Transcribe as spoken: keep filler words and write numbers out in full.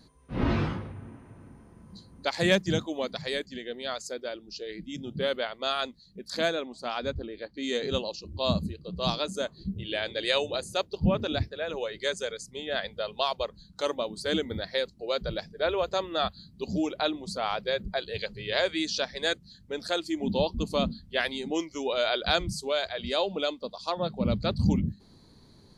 تحياتي لكم وتحياتي لجميع السادة المشاهدين. نتابع معا إدخال المساعدات الإغاثية إلى الأشقاء في قطاع غزة، إلا أن اليوم السبت قوات الاحتلال هو إجازة رسمية عند المعبر كرم أبو سالم من ناحية قوات الاحتلال، وتمنع دخول المساعدات الإغاثية. هذه الشاحنات من خلفي متوقفة يعني منذ الأمس واليوم، لم تتحرك ولم تدخل